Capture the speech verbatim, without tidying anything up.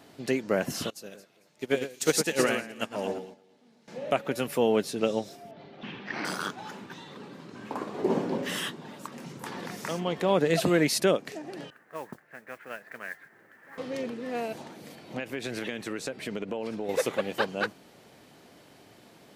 Deep breaths, that's it. Give it, twist it around in the hole. Backwards and forwards a little. Oh my god, it is really stuck. Oh, thank God for that, it's come out. It really hurt. I had visions of going to reception with a bowling ball stuck on your thumb then.